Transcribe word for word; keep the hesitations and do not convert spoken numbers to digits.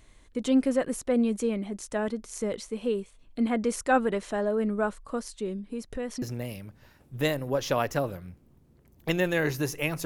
The drinkers at the Spaniards Inn had started to search the heath, and had discovered a fellow in rough costume whose person... His name. Then what shall I tell them? And then there's this answer